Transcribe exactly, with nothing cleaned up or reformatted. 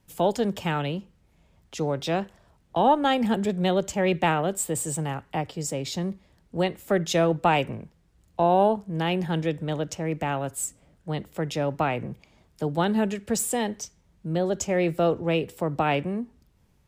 Fulton County, Georgia, all nine hundred military ballots, this is an accusation, went for Joe Biden. All nine hundred military ballots went for Joe Biden. The one hundred percent military vote rate for Biden